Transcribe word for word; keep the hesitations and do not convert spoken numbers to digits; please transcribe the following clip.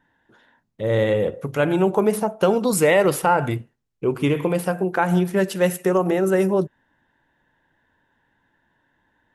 É, pra mim não começar tão do zero, sabe? Eu queria começar com um carrinho que já tivesse pelo menos aí rodando